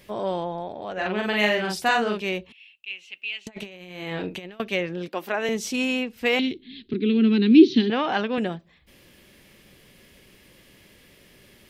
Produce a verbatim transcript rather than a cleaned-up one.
o de alguna manera denostado, que, que se piensa que, que no, que el cofrade en sí, fe, porque luego no van a misa, ¿no? Algunos.